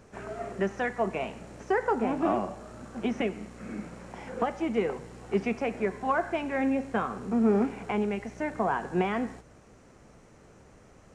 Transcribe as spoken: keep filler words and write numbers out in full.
The circle game. Circle game. Mm-hmm. Oh. You see, what you do is you take your forefinger and your thumb, mm-hmm. and you make a circle out of it. Man's